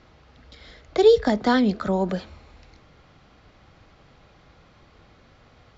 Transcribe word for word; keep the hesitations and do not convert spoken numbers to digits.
три кота микробы